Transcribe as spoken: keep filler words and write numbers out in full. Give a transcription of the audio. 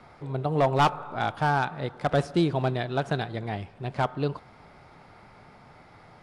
มันต้องรองรับค่า capacity ของมันเนี่ยลักษณะยังไงนะครับเรื่อง